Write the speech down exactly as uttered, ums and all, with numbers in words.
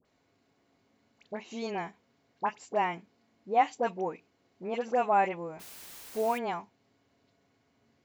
Афина, отстань, я с тобой не разговариваю, понял?